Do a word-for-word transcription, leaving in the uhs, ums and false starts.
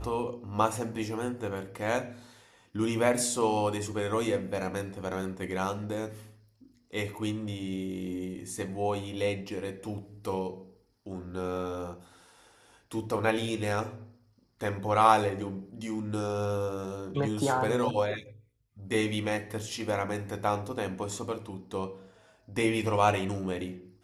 ma semplicemente perché l'universo dei supereroi è veramente, veramente grande e quindi se vuoi leggere tutto un, eh, tutta una linea temporale di un, di un, eh, di un Metti anni. supereroe, devi metterci veramente tanto tempo e soprattutto devi trovare i numeri.